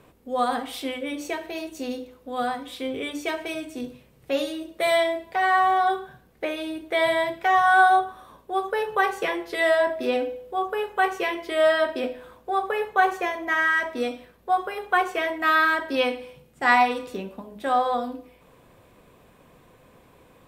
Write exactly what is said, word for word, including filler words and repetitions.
我是小飞机，我是小飞机，飞得高，飞得高。我会滑向这边，我会滑向这边，我会滑向那边，我会滑向那边，在天空中。